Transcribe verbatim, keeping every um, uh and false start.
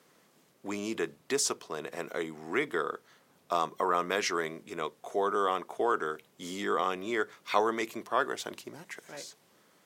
we need a discipline and a rigor um, around measuring, you know, quarter on quarter, year on year, how we're making progress on key metrics. Right.